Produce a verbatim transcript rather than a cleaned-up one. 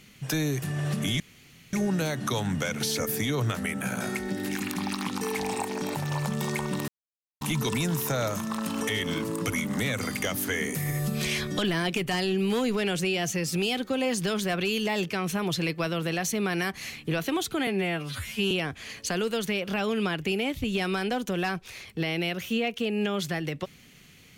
y una conversación amena. Aquí comienza el primer café. Hola, ¿qué tal? Muy buenos días. Es miércoles dos de abril, alcanzamos el ecuador de la semana y lo hacemos con energía. Saludos de Raúl Martínez y Amanda Ortolá. La energía que nos da el deporte